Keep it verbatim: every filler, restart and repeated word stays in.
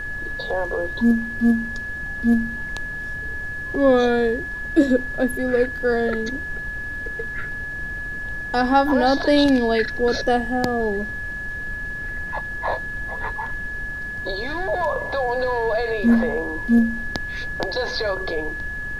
Terribly. Why? I feel like crying. I have nothing, like, what the hell? You don't know anything. I'm just joking.